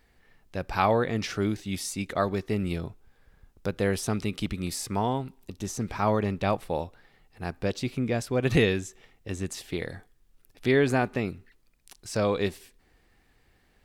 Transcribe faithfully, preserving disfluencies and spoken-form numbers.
The power and truth you seek are within you, but there is something keeping you small, disempowered, and doubtful. And I bet you can guess what it is, is it's fear. Fear is that thing. So if